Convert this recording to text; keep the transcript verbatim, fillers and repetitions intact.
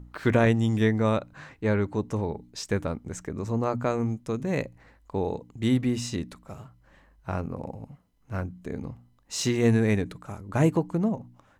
暗い人間がやることをしてたんですけど、そのアカウントでこう ビービーシー とかあのなんていうの シーエヌエヌ とか外国の